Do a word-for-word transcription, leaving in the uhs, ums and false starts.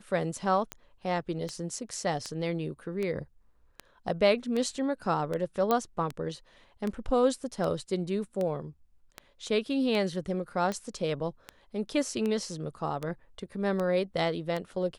friend's health, happiness, and success in their new career. I begged Mister Micawber to fill us bumpers and proposed the toast in due form, shaking hands with him across the table and kissing Missus Micawber to commemorate that eventful occasion.